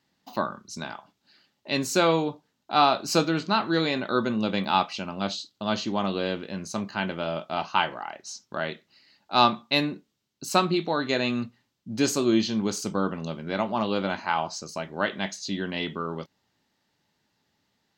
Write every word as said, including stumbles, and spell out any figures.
firms now. And so uh, so there's not really an urban living option unless unless you want to live in some kind of a, a high-rise, right? Um, and some people are getting disillusioned with suburban living. They don't want to live in a house that's like right next to your neighbor with